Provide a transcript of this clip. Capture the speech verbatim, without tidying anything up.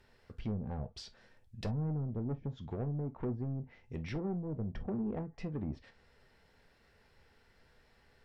European Alps. Dine on delicious gourmet cuisine, enjoy more than twenty activities,